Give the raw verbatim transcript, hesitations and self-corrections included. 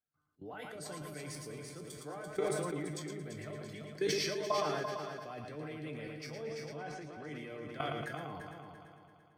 Like us on Facebook, subscribe to us on YouTube, and help keep this show alive by donating at choice classic radio dot com.